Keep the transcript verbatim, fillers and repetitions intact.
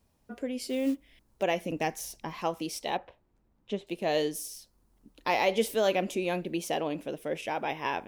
pretty soon, but I think that's a healthy step just because I, I just feel like I'm too young to be settling for the first job I have.